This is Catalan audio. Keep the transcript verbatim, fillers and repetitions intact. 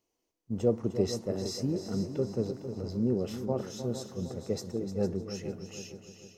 Jo proteste ací amb totes les meues forces contra aquestes deduccions.